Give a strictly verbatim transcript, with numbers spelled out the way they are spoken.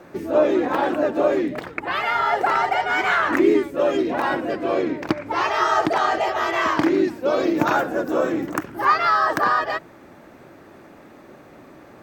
نیستویی هرز تویی زن آزاد منم نیستویی هرز تویی زن آزاد منم نیستویی هرز تویی زن آزاد